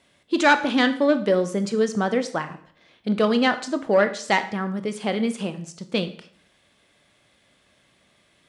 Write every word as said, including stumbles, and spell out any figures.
He dropped a handful of bills into his mother's lap, and going out to the porch, sat down with his head in his hands to think.